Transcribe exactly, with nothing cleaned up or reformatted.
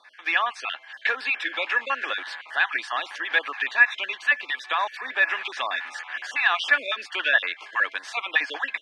The answer, cozy two-bedroom bungalows, family-size three-bedroom detached and executive-style three-bedroom designs. See our show homes today. We're open seven days a week,